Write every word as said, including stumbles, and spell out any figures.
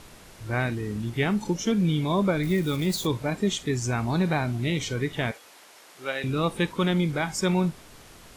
بله میگم خوب شد نیما برای ادامه صحبتش به زمان برنامه اشاره کرد و الا فکر کنم این بحثمون